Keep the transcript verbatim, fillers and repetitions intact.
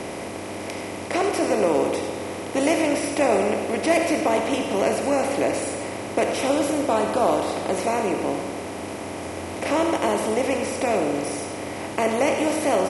Come to the Lord, the living stone rejected by people as worthless, but chosen by God as valuable. Come as living stones, and let yourselves